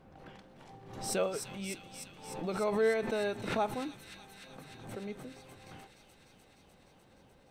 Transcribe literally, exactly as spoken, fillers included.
So, you look over at the, the platform for me, please.